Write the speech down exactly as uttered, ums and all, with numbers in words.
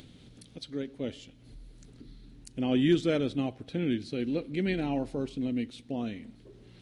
That's a great question. And I'll use that as an opportunity to say, look, give me an hour first and let me explain.